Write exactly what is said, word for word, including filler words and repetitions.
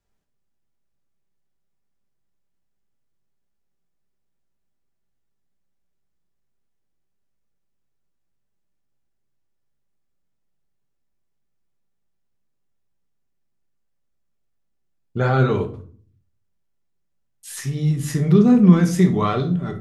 Claro, sí, sin duda no es igual.